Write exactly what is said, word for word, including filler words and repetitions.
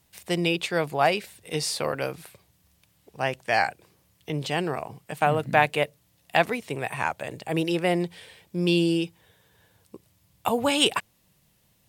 the nature of life is sort of like that in general. If I mm-hmm. look back at everything that happened, I mean, even me, oh, wait,